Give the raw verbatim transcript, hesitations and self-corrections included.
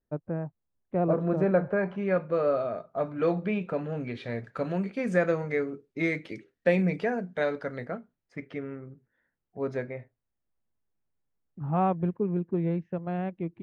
लगता है, क्या और लगता है मुझे आपको? लगता है कि अब अ, अब लोग भी कम होंगे, शायद कम होंगे कि ज्यादा होंगे। एक टाइम है क्या ट्रैवल करने का, सिक्किम वो जगह? हाँ बिल्कुल बिल्कुल, यही समय है, क्योंकि